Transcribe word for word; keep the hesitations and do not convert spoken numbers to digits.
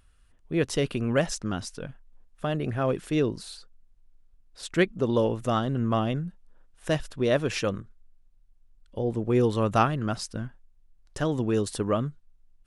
We are taking rest, Master, finding how it feels. Strict the law of thine and mine, theft we ever shun. All the wheels are thine, Master, tell the wheels to run.